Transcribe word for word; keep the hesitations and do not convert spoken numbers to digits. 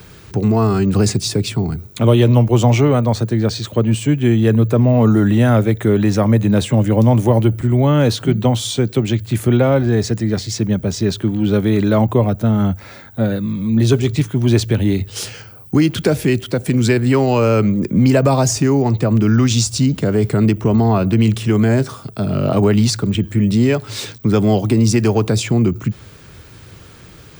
Pour moi, une vraie satisfaction. Ouais. Alors, il y a de nombreux enjeux hein, dans cet exercice Croix du Sud. Il y a notamment le lien avec les armées des nations environnantes, voire de plus loin. Est-ce que dans cet objectif-là, cet exercice s'est bien passé? Est-ce que vous avez, là encore, atteint euh, les objectifs que vous espériez? Oui, tout à fait, tout à fait. Nous avions euh, mis la barre assez haut en termes de logistique avec un déploiement à deux mille kilomètres euh, à Wallis, comme j'ai pu le dire. Nous avons organisé des rotations de plus de